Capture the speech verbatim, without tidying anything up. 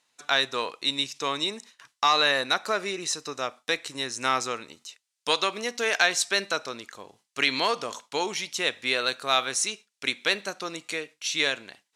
aj do iných tónin, ale na klavíri sa to dá pekne znázorniť. Podobne to je aj s pentatonikou. Pri módoch použite biele klávesy, pri pentatonike čierne.